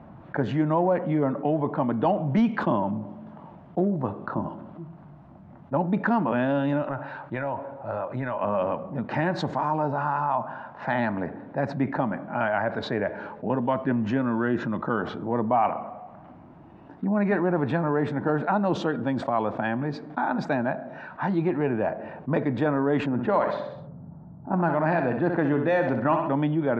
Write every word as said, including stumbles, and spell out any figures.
Because you know what? You're an overcomer. Don't become, overcome. Don't become, well, you know, you know, uh, you know, uh, you know, cancer follows our family. That's becoming. I, I have to say that. What about them generational curses? What about them? You want to get rid of a generational curse? I know certain things follow families. I understand that. How do you get rid of that? Make a generational choice. I'm not going to have that. Just because your dad's a drunk don't mean you got to